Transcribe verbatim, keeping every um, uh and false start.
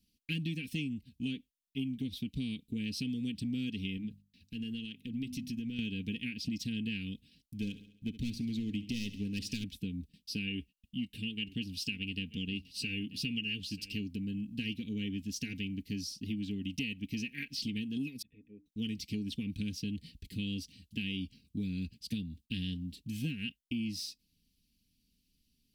and do that thing like in Gosford Park where someone went to murder him and then they like admitted to the murder, but it actually turned out that the person was already dead when they stabbed them. So you can't go to prison for stabbing a dead body. So someone else had killed them and they got away with the stabbing because he was already dead, because it actually meant that lots of people wanted to kill this one person because they were scum. And that is